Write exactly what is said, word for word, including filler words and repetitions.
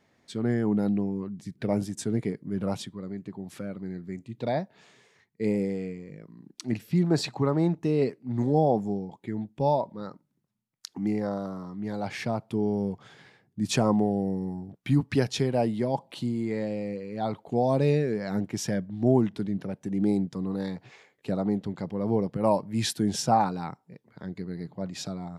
Un anno di transizione che vedrà sicuramente conferme nel ventitré. E il film sicuramente nuovo che un po' ma mi ha, mi ha lasciato, diciamo, più piacere agli occhi e, e al cuore, anche se è molto di intrattenimento, non è chiaramente un capolavoro, però visto in sala, anche perché qua di sala